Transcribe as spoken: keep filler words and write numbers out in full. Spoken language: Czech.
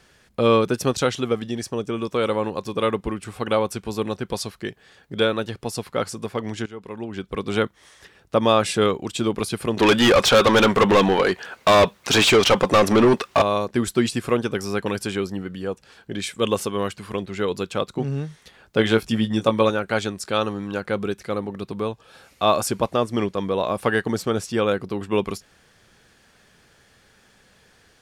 Uh, teď jsme třeba šli ve Vídni, jsme letěli do toho Jerevanu a to teda doporučuji fakt dávat si pozor na ty pasovky, kde na těch pasovkách se to fakt může prodloužit, protože tam máš určitou prostě frontu lidí a třeba je tam jeden problémový a řeší ho třeba patnáct minut a ty už stojíš v té frontě, tak zase jako nechceš ho z ní vybíhat, když vedle sebe máš tu frontu, že od začátku. Mm-hmm. Takže v té Vídni tam byla nějaká ženská, nevím, nějaká Britka nebo kdo to byl a asi patnáct minut tam byla a fakt jako my jsme nestíhali, jako to už bylo prostě